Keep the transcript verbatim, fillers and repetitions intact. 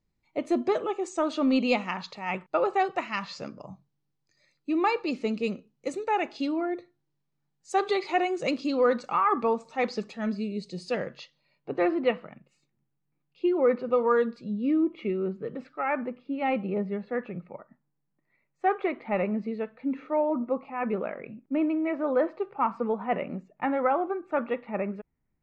It's a bit like a social media hashtag, but without the hash symbol. You might be thinking, isn't that a keyword? Subject headings and keywords are both types of terms you use to search, but there's a difference. Keywords are the words you choose that describe the key ideas you're searching for. Subject headings use a controlled vocabulary, meaning there's a list of possible headings, and the relevant subject headings